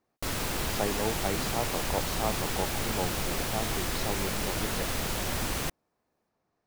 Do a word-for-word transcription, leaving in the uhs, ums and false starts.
細佬喺沙頭角沙頭角公路湖灣段收養咗一隻